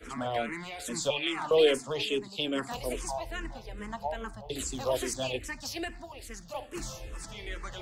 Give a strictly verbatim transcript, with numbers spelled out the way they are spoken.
Um, and so I really appreciate the team effort for the represented.